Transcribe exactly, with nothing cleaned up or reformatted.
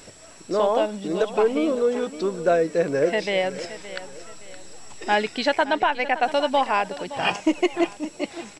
Não, ainda põe no, no YouTube da internet. Revedo. Olha aqui já tá dando pra ver que ela tá toda borrada, coitada.